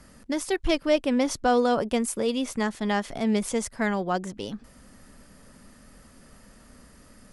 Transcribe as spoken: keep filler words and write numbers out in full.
Mister Pickwick and Miss Bolo against Lady Snuffernuff and Missus Colonel Wugsby.